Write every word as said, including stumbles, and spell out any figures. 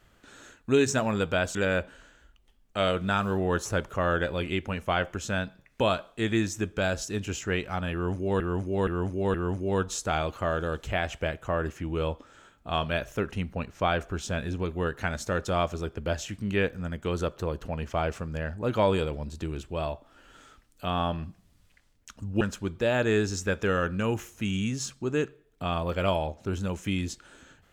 Really, it's not one of the best. A, a non-rewards type card at like eight point five percent, but it is the best interest rate on a reward, reward, reward, reward style card, or a cashback card, if you will. Um, at thirteen point five percent is where it kind of starts off as like the best you can get, and then it goes up to like twenty-five from there, like all the other ones do as well. Um, difference with that is is that there are no fees with it, uh, like at all. There's no fees.